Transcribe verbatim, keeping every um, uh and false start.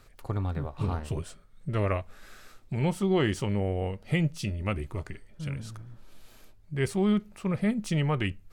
これまでは、うんはい、そうです。だからものすごいその偏地にまで行くわけじゃないですか、うん、でそういうその偏地にまで行っ